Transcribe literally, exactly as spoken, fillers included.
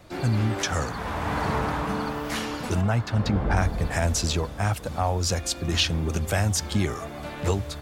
a new term. The Night Hunting Pack enhances your after-hours expedition with advanced gear built